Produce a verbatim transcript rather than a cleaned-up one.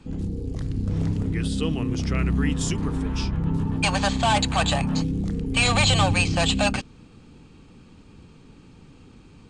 I guess someone was trying to breed superfish. It was a side project. The original research focused